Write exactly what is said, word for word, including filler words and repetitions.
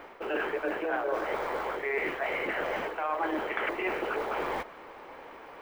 Estaba mal